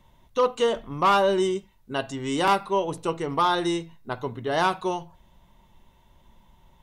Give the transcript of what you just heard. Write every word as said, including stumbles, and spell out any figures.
Toke mbali na T V yako, usitoke mbali na kompyuta yako.